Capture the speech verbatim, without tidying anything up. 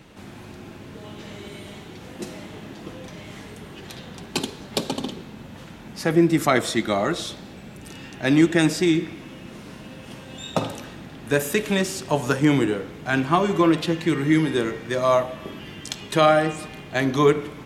seventy-five cigars, and you can see the thickness of the humidor. And how you're going to check your humidor? They are tight and good.